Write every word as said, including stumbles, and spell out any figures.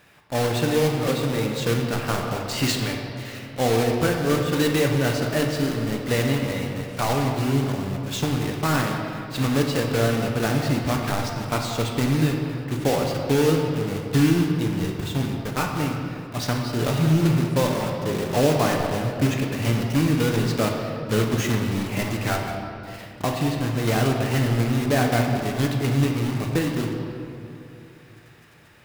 Og så lever hun også med en søn, der har autisme. Og på den måde så leverer hun altså altid en blanding af en faglig viden og en personlig erfaring, som er med til at gøre en balance i podcasten faktisk så spændende. Du får altså både viden, en personlig beretning, og samtidig også mulighed for at overveje, hvordan du skal behandle dine medmennesker med usynlige handicap. Autisme med hjertet behandler nemlig hver gang med et nyt emne inden for feltet,